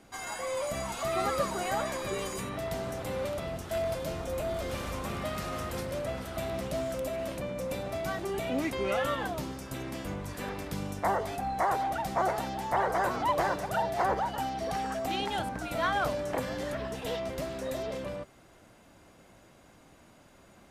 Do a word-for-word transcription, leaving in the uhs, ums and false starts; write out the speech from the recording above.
Ui, cuidado. Niños, cuidado.